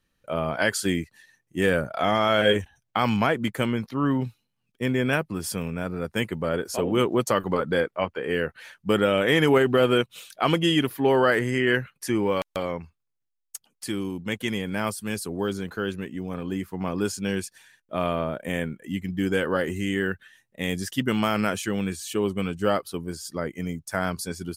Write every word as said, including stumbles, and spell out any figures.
Uh, actually, yeah, I I might be coming through Indianapolis soon, now that I think about it. So oh. we'll we'll talk about that off the air. But uh, anyway, brother, I'm gonna give you the floor right here to uh, to make any announcements or words of encouragement you want to leave for my listeners. Uh, and you can do that right here. And just keep in mind, I'm not sure when this show is going to drop. So if it's like any time sensitive